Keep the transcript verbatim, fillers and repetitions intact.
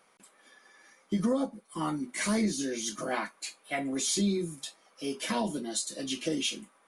He grew up on Keizersgracht and received a Calvinist education.